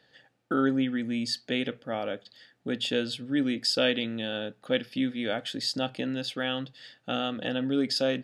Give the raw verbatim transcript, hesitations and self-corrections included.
early release beta product, which is really exciting. Uh, quite a few of you actually snuck in this round, um, and I'm really excited